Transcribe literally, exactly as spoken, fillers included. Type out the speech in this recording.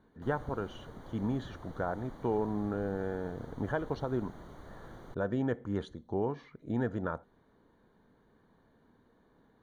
διάφορες κινήσεις που κάνει τον ε, Μιχάλη Κωνσταντίνου. Δηλαδή είναι πιεστικός, είναι δυνατός.